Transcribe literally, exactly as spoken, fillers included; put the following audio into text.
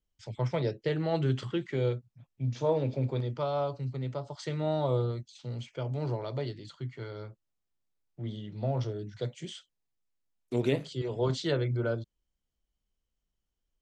Enfin, franchement, il y a tellement de trucs, euh, tu vois, on- qu'on connaît pas, qu'on connaît pas forcément, euh, qui sont super bons. Genre là-bas, il y a des trucs euh, où ils mangent euh, du cactus Ok. qui est rôti avec de la viande.